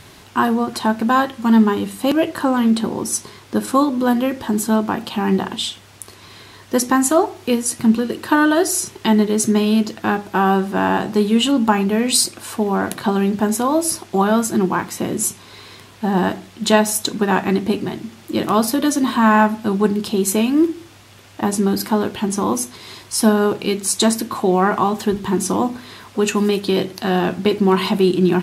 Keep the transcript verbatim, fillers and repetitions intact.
I will talk about one of my favorite coloring tools, the Full Blender Pencil by Caran d'Ache. This pencil is completely colorless and it is made up of uh, the usual binders for coloring pencils, oils and waxes, uh, just without any pigment. It also doesn't have a wooden casing as most colored pencils, so it's just a core all through the pencil, which will make it a bit more heavy in your